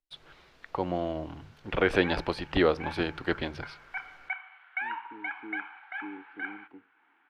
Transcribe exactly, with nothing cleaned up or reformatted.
como reseñas positivas. No sé, ¿tú qué piensas? Ok, sí, sí, excelente.